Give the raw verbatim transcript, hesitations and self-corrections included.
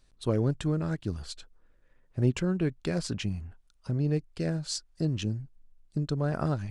So I went to an oculist, and he turned a gasogene, I mean a gas engine, into my eye.